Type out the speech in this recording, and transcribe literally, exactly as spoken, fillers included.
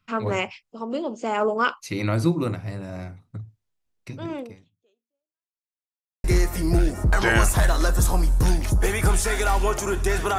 Không Ôi, nè, tôi không biết làm sao luôn á. chị nói giúp luôn à hay là kiểu Ừ. kiểu If he move, Emerald's head, I left his homie bruised. Baby, come shake it, I want you to dance, but I